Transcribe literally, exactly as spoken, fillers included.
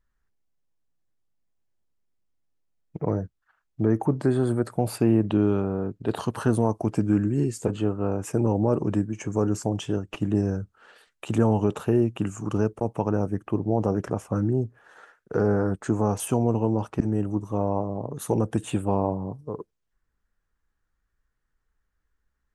Ouais. Bah écoute, déjà, je vais te conseiller de d'être présent à côté de lui, c'est-à-dire, euh, c'est normal, au début, tu vas le sentir qu'il est, qu'il est en retrait, qu'il voudrait pas parler avec tout le monde, avec la famille. Euh, tu vas sûrement le remarquer, mais il voudra, son appétit va,